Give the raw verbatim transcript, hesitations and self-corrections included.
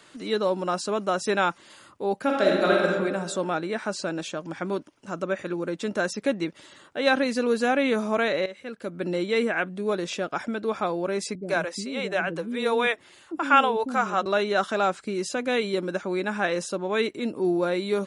iyadoo munaasabadaasina uu ka qayb galay madaxweynaha Soomaaliya Xasan Sheekh Maxamuud. Haddaba xil wareejintaasi kadib ayaa ra'iisul wasaarihii hore ee xilka baneeyay Cabdiwali Sheekh Axmed waxa uu wareysi gaar ah siiyay idaacadda V O A waxaana uu ka hadlay khilaafkii isaga iyo madaxweynaha ee sababay in uu waayo